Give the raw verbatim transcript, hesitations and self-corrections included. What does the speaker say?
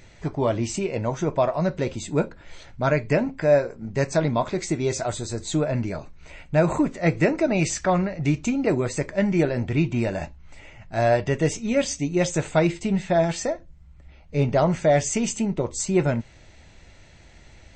koalisie en nog so 'n paar ander plekkies ook, maar ek dink uh, dit sal die maklikste wees as ons dit so indeel. Nou goed, ek dink 'n mens kan die tiende hoofstuk indeel in drie dele. Uh, dit is eers die eerste vyftien verse en dan vers sestien tot sewe